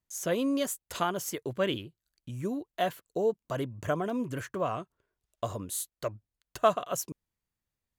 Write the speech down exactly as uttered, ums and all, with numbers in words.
सैन्यस्थानस्य उपरि you F O परिभ्रमणं दृष्ट्वा अहं स्तब्धः अस्मि।